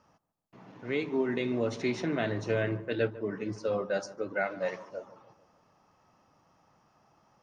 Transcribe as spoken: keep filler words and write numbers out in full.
Ray Goulding was station manager and Philip Goulding served as program director.